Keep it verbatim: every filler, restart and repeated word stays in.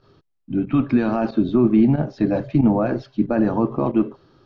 De toutes les races ovines, c'est la finnoise qui bat les records de prix.